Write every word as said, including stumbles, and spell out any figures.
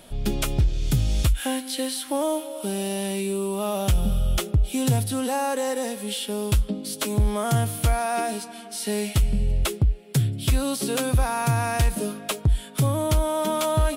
I just want where you are. You laugh too loud at every show. Steal my fries, say you'll survive though. Oh,